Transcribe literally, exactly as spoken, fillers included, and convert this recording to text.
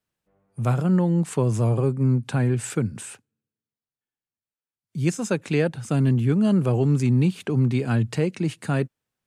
Warnung vor Sorgen Teil fünf. Jesus erklärt seinen Jüngern, warum sie nicht um die Alltäglichkeit